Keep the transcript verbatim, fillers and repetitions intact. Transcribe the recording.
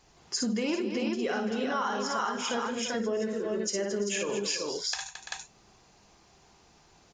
Zudem dient die Arena als Veranstaltungsgebäude für Konzerte und Shows.